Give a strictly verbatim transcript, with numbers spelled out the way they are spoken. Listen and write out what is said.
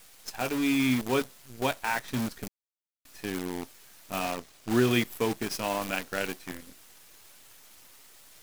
how do we, what what actions can we take to uh, really focus on that gratitude?